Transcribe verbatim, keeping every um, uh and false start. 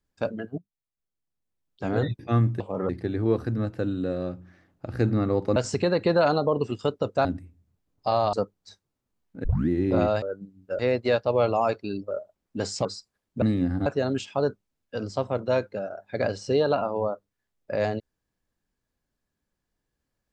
اتفق منها. تمام. إيه، فهمتك. الحوار بس اللي هو خدمة ال الخدمة الوطنية بس كده كده انا برضو في الخطه بتاعتي. دي. اه بالظبط. إيه. فهي دي يعتبر العائق لل- للسفر. نية ها. دلوقتي انا مش حاطط السفر ده كحاجه اساسيه، لا هو يعني